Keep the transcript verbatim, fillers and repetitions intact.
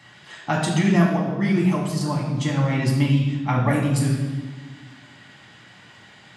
Uh, to do that, what really helps is if I can generate as many uh, ratings of